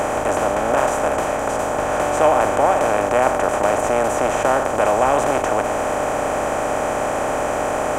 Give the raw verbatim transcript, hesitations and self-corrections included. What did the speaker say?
is the mess that it makes. So I bought an adapter for my C N C Shark that allows me to